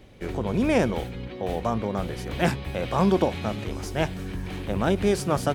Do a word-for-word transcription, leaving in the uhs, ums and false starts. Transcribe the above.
このにめいのバンドなんですよね。バンドとなっていますね。マイペースな作